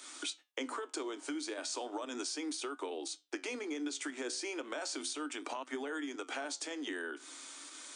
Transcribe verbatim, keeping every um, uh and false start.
and crypto enthusiasts all run in the same circles. The gaming industry has seen a massive surge in popularity in the past ten years.